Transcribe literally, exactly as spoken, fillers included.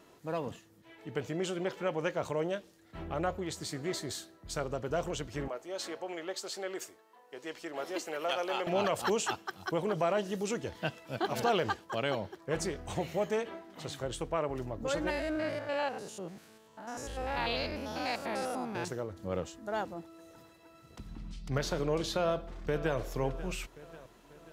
Μπράβο σου. Υπενθυμίζω ότι μέχρι πριν από δέκα χρόνια, αν άκουγες τις ειδήσεις σαρανταπεντάχρονος επιχειρηματίας, η επόμενη λέξη θα συνελήφθη. Γιατί οι επιχειρηματίες στην Ελλάδα λέμε μόνο αυτούς που έχουν μπαράκια και μπουζούκια. Αυτά λέμε. Ωραίο. Έτσι. Οπότε, σας ευχαριστώ πάρα πολύ που με ακούσατε. Μπορεί να είναι σου. Να είστε καλά. Ωραίος. Μπράβο. Μέσα γνώρισα πέντε ανθρώπους